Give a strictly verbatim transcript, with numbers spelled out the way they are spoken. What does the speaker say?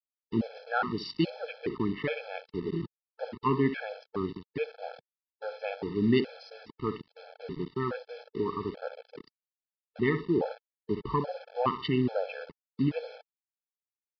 and not distinguish between trading activities and other transfers of Bitcoin, for example, remittances, purchases of goods or services, or other purchases. Therefore, the public blockchain ledger, even